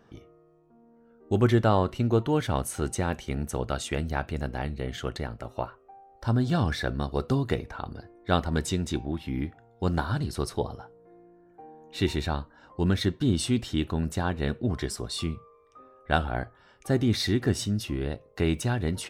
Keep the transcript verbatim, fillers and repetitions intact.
我不知道听过多少次家庭走到悬崖边的男人说这样的话，他们要什么我都给他们，让他们经济无虞，我哪里做错了？事实上，我们是必须提供家人物质所需。然而，在第十个心诀给家人权